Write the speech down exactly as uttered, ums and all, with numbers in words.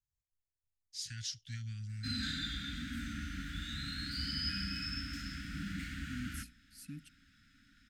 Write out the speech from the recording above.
Selçuklu'ya bağlanıyor. Evet, Selçuk.